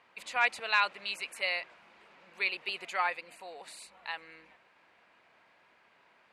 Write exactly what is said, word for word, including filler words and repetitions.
We've tried to allow the music to really be the driving force. Um,